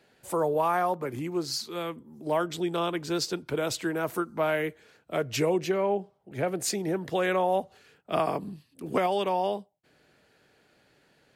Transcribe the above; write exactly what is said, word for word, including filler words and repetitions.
for a while, but he was uh, largely non-existent. Pedestrian effort by uh, JoJo. We haven't seen him play at all, um, well at all.